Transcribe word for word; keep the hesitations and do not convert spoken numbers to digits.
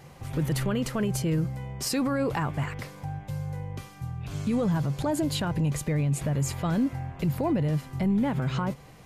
with the twenty twenty-two Subaru Outback. You will have a pleasant shopping experience that is fun, informative, and never high.